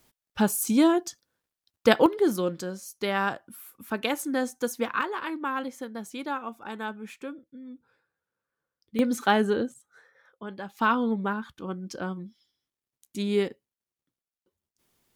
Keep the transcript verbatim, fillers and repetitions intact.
passiert, der ungesund ist, der v vergessen lässt, dass wir alle einmalig sind, dass jeder auf einer bestimmten Lebensreise ist und Erfahrungen macht und, ähm, die